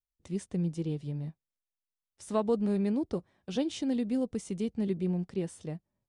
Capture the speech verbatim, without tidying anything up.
ветвистыми деревьями. В свободную минуту женщина любила посидеть на любимом кресле,